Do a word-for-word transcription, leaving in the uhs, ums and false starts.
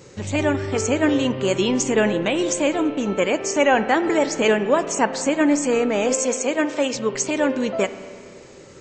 Seron G, Seron LinkedIn, Seron Email, Seron Pinterest, Seron Tumblr, Seron WhatsApp, Seron S M S, Seron Facebook, Seron Twitter.